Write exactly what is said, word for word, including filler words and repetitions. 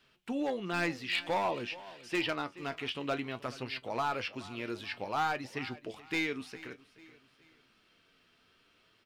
atuam nas escolas, seja na, na questão da alimentação escolar, as cozinheiras escolares, seja o porteiro, o secretário.